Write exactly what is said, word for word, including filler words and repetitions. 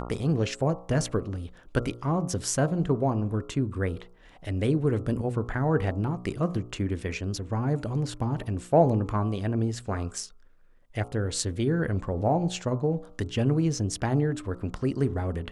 The English fought desperately, but the odds of seven to one were too great, and they would have been overpowered had not the other two divisions arrived on the spot and fallen upon the enemy's flanks. After a severe and prolonged struggle, the Genoese and Spaniards were completely routed.